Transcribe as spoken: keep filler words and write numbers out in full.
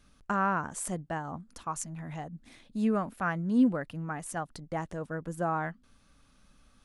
"Ah," said Belle, tossing her head, "you won't find me working myself to death over a bazaar."